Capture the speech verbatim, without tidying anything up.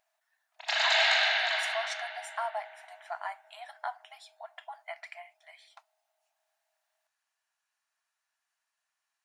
Die Vorstandes arbeiten für den Verein ehrenamtlich und unentgeltlich.